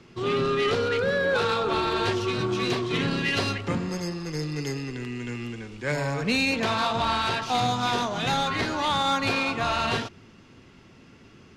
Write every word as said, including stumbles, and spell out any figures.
Juanita, oh how I love you, Juanita.